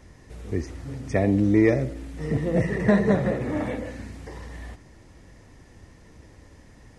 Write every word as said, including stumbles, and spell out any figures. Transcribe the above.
जान लिया।